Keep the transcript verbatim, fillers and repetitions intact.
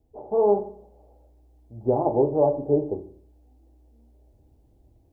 her job? What was her occupation?